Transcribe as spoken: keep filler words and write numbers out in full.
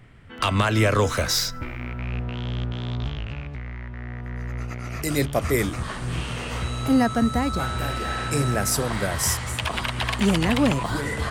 Amalia Rojas. En el papel. En la pantalla. En las ondas. Y en la web.